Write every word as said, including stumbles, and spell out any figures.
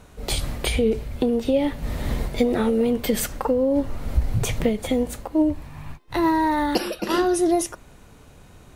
to India, then I went to school, Tibetan school. Uh, I was in a school